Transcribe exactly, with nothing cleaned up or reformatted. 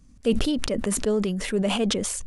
They peeped at this building through the hedges.